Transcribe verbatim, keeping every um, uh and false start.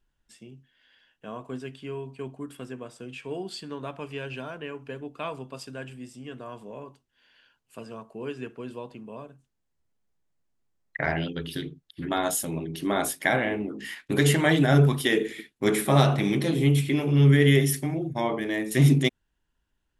Sim. É uma coisa que eu, que eu curto fazer bastante. Ou se não dá pra viajar, né? Eu pego o carro, vou pra cidade vizinha, dar uma volta, fazer uma coisa, depois volto embora. Caramba, que, que massa, mano, que massa, caramba. Nunca tinha imaginado, porque, vou te falar, tem muita gente que não, não veria isso como um hobby, né?